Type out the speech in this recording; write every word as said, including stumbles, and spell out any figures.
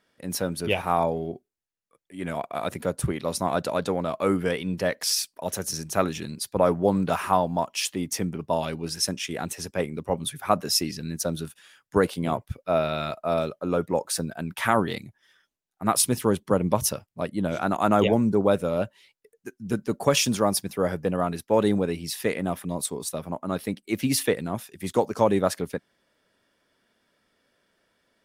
in terms of yeah. how, you know, I think I tweeted last night, I, I don't want to over-index Arteta's intelligence, but I wonder how much the Timber buy was essentially anticipating the problems we've had this season in terms of breaking up uh, uh, low blocks and, and carrying. And that's Smith Rowe's bread and butter. Like, you know, and, and I yeah. wonder whether the, the questions around Smith Rowe have been around his body and whether he's fit enough and that sort of stuff. And, and I think if he's fit enough, if he's got the cardiovascular fit,